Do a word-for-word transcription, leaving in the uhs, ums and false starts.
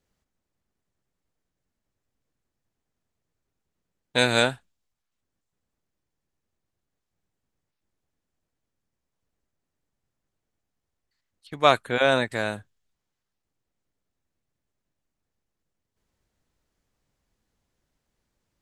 Aham. Que bacana, cara.